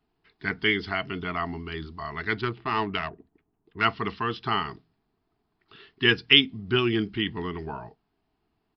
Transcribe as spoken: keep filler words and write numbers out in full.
that things happen that I'm amazed about. Like I just found out that for the first time, there's eight billion people in the world.